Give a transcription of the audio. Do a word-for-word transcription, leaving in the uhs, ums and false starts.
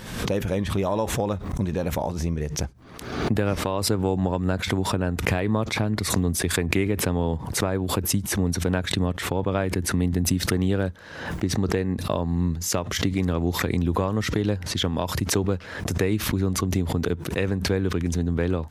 Und einfach ein bisschen Anlauf holen und in dieser Phase sind wir jetzt. In dieser Phase, wo wir am nächsten Wochenende kein Match haben, das kommt uns sicher entgegen. Jetzt haben wir zwei Wochen Zeit, um uns auf den nächsten Match vorzubereiten, um intensiv zu trainieren, bis wir dann am Samstag in einer Woche in Lugano spielen. Es ist am achten Uhr oben. Der Dave aus unserem Team kommt eventuell übrigens mit dem Velo.